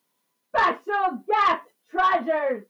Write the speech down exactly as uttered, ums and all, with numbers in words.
Special guest treasures!